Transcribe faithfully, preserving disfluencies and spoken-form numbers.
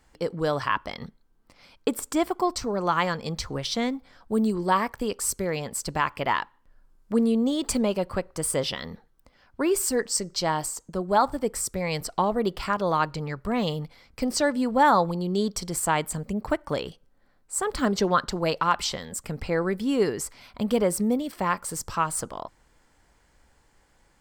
it will happen. It's difficult to rely on intuition when you lack the experience to back it up. When you need to make a quick decision, research suggests the wealth of experience already cataloged in your brain can serve you well when you need to decide something quickly. Sometimes you'll want to weigh options, compare reviews, and get as many facts as possible.